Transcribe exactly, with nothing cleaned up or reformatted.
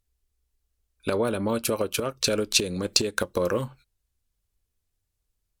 Lawala ma ocwak ocwak calo ceng matye ka poto.